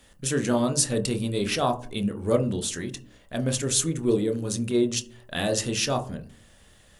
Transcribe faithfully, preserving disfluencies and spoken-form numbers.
Mister Johns had taken a shop in Rundle Street, and Mister Sweetwilliam was engaged as his shopman.